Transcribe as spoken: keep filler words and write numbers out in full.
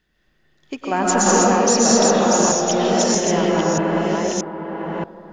He glances at the